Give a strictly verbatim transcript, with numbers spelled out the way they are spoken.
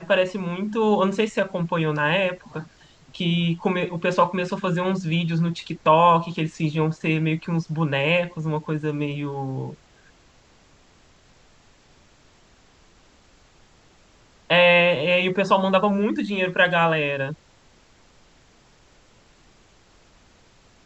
parece muito. Eu não sei se você acompanhou na época, que come- o pessoal começou a fazer uns vídeos no TikTok, que eles fingiam ser meio que uns bonecos, uma coisa meio. É, é, e o pessoal mandava muito dinheiro pra galera.